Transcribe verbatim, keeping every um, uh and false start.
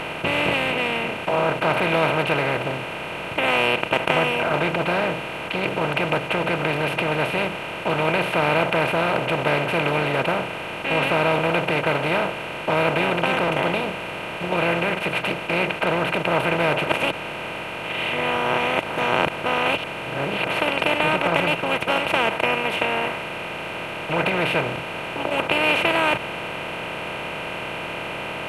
और काफ़ी लॉस में चले गए थे। बट अभी पता है कि उनके बच्चों के बिजनेस की वजह से उन्होंने सारा पैसा जो बैंक से लोन लिया था वो सारा उन्होंने पे कर दिया और अभी उनकी company four hundred sixty eight crore के प्रॉफिट में आ चुकी है। सुन के ना पता नहीं गूज़बम्स आते हैं मुझे। Motivation motivation